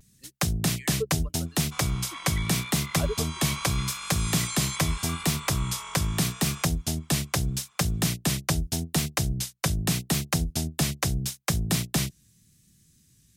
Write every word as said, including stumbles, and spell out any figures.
எழுபத்தி ஒன்பது அறுபத்தி